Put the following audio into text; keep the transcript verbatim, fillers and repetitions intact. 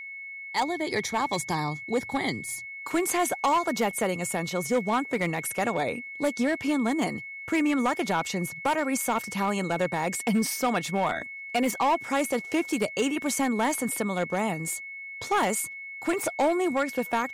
Elevate your travel style with Quince. Quince has all the jet-setting essentials you'll want for your next getaway, like European linen, premium luggage options, buttery soft Italian leather bags, and so much more. And is all priced at fifty to eighty percent less than similar brands. Plus, Quince only works with factories